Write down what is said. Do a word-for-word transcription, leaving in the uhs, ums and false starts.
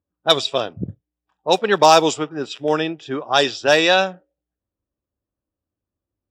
That was fun. Open your Bibles with me this morning to Isaiah